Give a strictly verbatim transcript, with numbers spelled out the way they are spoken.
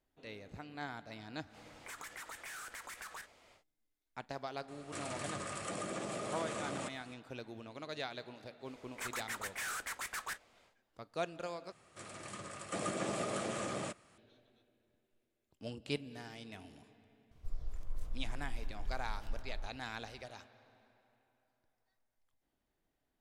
แต่ทั้งหน้าแต่อย่างนะอัตบะlagu buno kana koi kana maya ngeng ke lagu buno kana ka ja le kunu kunu kunu tidang ro pakan ro ka mungkin nai nau mi hana hai tengok karang berarti ada tanah lah karang